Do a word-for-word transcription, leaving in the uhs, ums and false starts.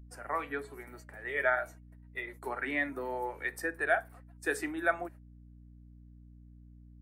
desarrollo, subiendo escaleras, eh, corriendo, etcétera, se asimila mucho